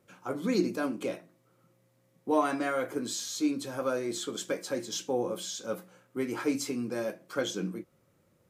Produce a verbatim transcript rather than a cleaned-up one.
I really don't get why Americans seem to have a sort of spectator sport of, of really hating their president.